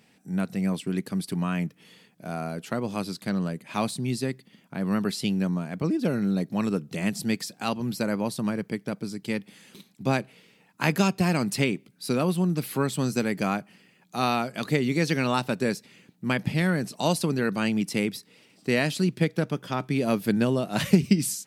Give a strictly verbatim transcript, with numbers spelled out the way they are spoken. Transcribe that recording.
nothing else really comes to mind. Uh, Tribal House is kind of like house music. I remember seeing them. Uh, I believe they're in like one of the Dance Mix albums that I've also might have picked up as a kid. But I got that on tape. So that was one of the first ones that I got. Uh, okay, you guys are going to laugh at this. My parents, also when they were buying me tapes, they actually picked up a copy of Vanilla Ice.